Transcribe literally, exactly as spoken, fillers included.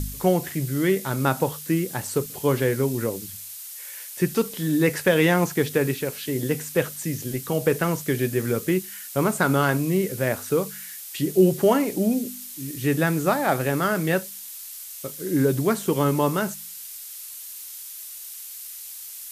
contribué à m'apporter à ce projet-là aujourd'hui. C'est toute l'expérience que j'étais allé chercher, l'expertise, les compétences que j'ai développées. Vraiment, ça m'a amené vers ça. Puis au point où j'ai de la misère à vraiment mettre le doigt sur un moment